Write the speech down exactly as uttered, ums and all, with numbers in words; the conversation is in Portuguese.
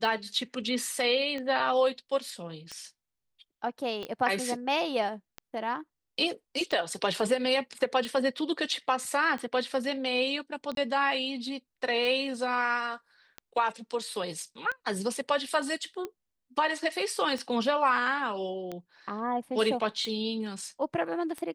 dá de tipo de seis a oito porções. Ok, eu posso Aí, fazer se- meia? Será? e- então, você pode fazer meia, você pode fazer tudo que eu te passar, você pode fazer meio para poder dar aí de três a quatro porções. Mas você pode fazer, tipo, várias refeições, congelar ou Ai, pôr em fechou. potinhos. O problema do